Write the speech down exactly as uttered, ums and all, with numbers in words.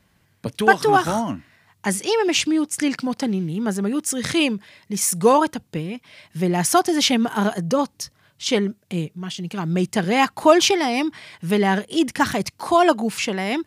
פתוח, פתוח. נכון. אז אם הם השמיעו צליל כמו תנינים, אז הם היו צריכים לסגור את הפה, ולעשות איזה שהם הרעדות של אה, מה שנקרא, מיתרי הקול שלהם, ולהרעיד ככה את כל הגוף שלהם,